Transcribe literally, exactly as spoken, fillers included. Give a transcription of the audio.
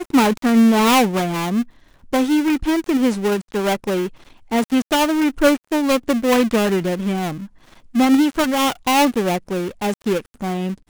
my turn now, Ram." But he repented his words directly, as he saw the reproachful look the boy darted at him. Then he forgot all directly, as he exclaimed,